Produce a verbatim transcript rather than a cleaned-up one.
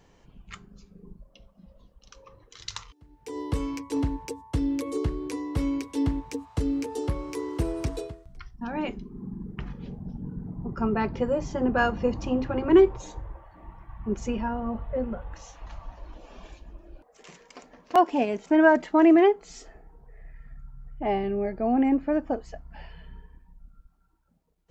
All right, we'll come back to this in about fifteen to twenty minutes and see how it looks. Okay, it's been about twenty minutes and we're going in for the close-up.